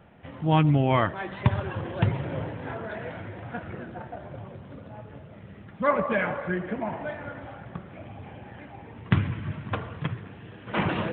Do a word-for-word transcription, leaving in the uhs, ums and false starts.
One more. Throw it down, see? Come on.